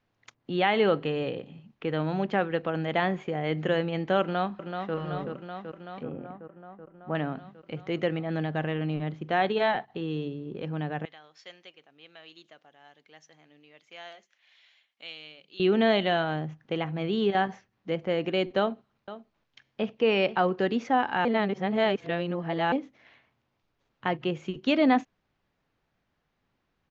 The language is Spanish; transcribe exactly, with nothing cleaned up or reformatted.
Y algo que, que tomó mucha preponderancia dentro de mi entorno, yo, eh, bueno, estoy terminando una carrera universitaria y es una carrera docente que también me habilita para dar clases en universidades. Eh, y una de, los, de las medidas de este decreto es que autoriza a la Universidad de Israel a que si quieren hacer